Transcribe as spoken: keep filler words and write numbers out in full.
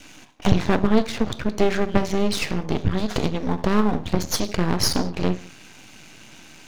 Elle fabrique surtout des jeux basés sur des briques élémentaires en plastique à assembler.